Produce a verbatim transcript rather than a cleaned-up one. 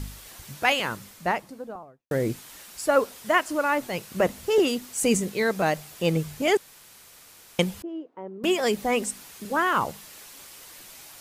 Bam, back to the Dollar Tree. So that's what I think. But he sees an earbud in his, and he immediately thinks, wow,